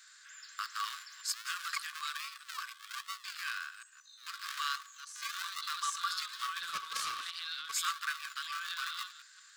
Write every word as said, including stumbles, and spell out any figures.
atau sembilan belas Januari dua ribu dua puluh tiga bertempat di ruang utama Masjid Masjid Pesantren Intan Ilmu Baru